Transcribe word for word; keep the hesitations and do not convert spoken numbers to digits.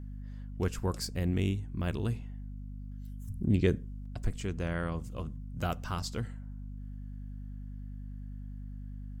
which works in me mightily. You get a picture there of, of that pastor.